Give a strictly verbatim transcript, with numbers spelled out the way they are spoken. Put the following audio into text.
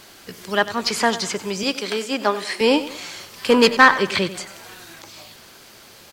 pour l'apprentissage de cette musique réside dans le fait qu'elle n'est pas écrite.